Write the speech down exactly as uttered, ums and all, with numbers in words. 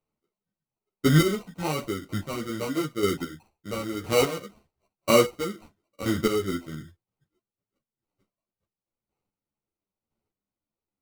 The municipality contains a number of villages known as Herbert, Erston, and Berhusen.